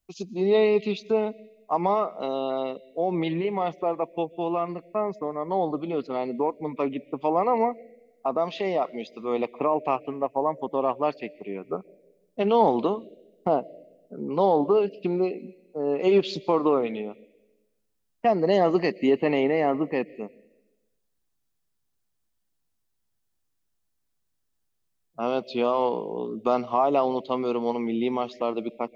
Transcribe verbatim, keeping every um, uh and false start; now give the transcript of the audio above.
Disipline yetişti ama e, o milli maçlarda pohpohlandıktan sonra ne oldu biliyorsun, hani Dortmund'a gitti falan ama adam şey yapmıştı, böyle kral tahtında falan fotoğraflar çektiriyordu. E ne oldu? Ha, ne oldu? Şimdi e, Eyüpspor'da oynuyor. Kendine yazık etti, yeteneğine yazık etti. Evet ya, o- ben hala unutamıyorum onun milli maçlarda birkaç